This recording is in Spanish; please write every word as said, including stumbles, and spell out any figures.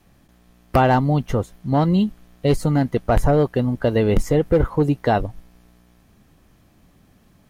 Para muchos, Moni es un antepasado que nunca debe ser perjudicado.